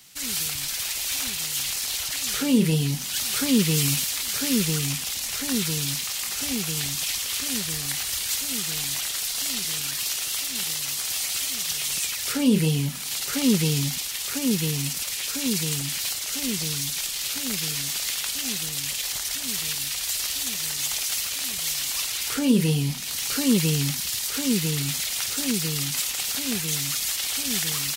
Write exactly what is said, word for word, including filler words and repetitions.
Preview, preview, preview, preview, preview, preview, preview, preview, preview, preview, preview, preview, preview, preview, preview, preview, preview, preview.